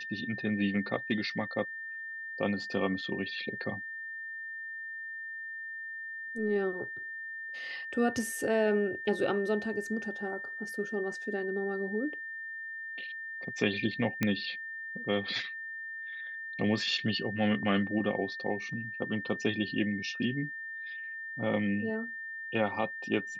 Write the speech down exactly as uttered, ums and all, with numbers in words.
richtig intensiven Kaffeegeschmack hat, dann ist Tiramisu richtig lecker. Ja. Du hattest, ähm, also am Sonntag ist Muttertag. Hast du schon was für deine Mama geholt? Tatsächlich noch nicht. Äh, Da muss ich mich auch mal mit meinem Bruder austauschen. Ich habe ihm tatsächlich eben geschrieben. Ähm, Ja. Er hat jetzt